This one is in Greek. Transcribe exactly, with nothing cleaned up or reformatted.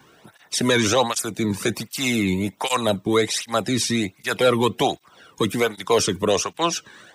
συμμεριζόμαστε την θετική εικόνα που έχει σχηματίσει για το έργο του ο κυβερνητικός εκπρόσωπος